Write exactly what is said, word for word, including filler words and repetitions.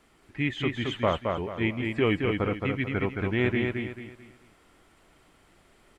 Sentì soddisfatto e iniziò i preparativi per ottenere